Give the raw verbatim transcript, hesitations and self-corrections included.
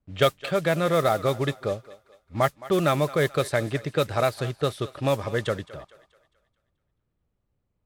ଯକ୍ଷଗାନର ରାଗଗୁଡ଼ିକ ମାଟ୍ଟୁ ନାମକ ଏକ ସାଙ୍ଗୀତିକ ଧାରା ସହିତ ସୂକ୍ଷ୍ମ ଭାବେ ଜଡ଼ିତ ।